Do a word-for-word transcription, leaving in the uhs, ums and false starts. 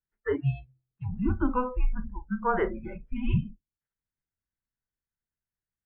Tại vì chủ yếu tôi coi phim bình thường tôi coi để giải trí.